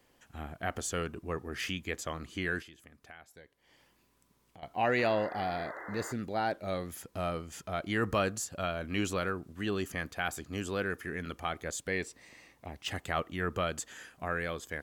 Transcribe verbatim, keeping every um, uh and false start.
uh, episode where, where she gets on here. She's fantastic. Uh, Ariel uh, Nissenblatt of of uh, Earbuds uh, newsletter, really fantastic newsletter. If you're in the podcast space, uh, check out Earbuds. Ariel is fantastic.